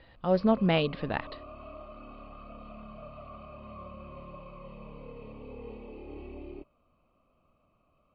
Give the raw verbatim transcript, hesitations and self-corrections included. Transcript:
I was not made for that.